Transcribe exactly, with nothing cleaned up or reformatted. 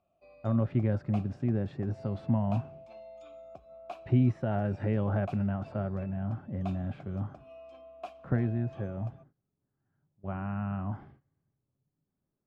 I don't know if you guys can even see that shit. It's so small. Pea-sized hail happening outside right now in Nashville. Crazy as hell. Wow.